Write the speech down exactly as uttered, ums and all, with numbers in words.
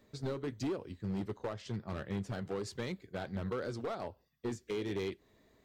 It's no big deal. You can leave a question on our Anytime Voice Bank. That number as well is eight eight eight,